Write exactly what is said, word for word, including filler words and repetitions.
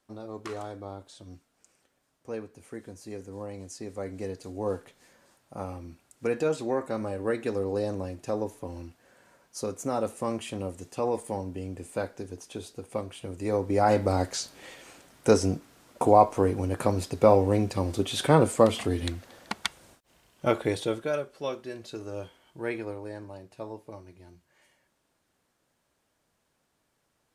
on the O B I box and play with the frequency of the ring and see if I can get it to work. Um, but it does work on my regular landline telephone, so it's not a function of the telephone being defective, it's just a function of the O B I box doesn't cooperate when it comes to bell ringtones, which is kind of frustrating. Okay, so I've got it plugged into the regular landline telephone again.